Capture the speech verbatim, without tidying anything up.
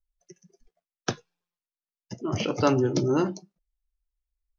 Ahşaptan diyorum buna.